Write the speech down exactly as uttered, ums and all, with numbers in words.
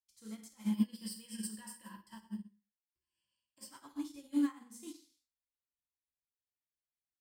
zuletzt ein ähnliches Wesen zu Gast gehabt hatten. Es war auch nicht der Junge an sich.